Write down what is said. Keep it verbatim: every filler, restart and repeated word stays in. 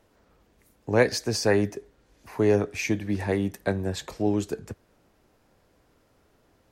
Let's decide where should we hide in this closed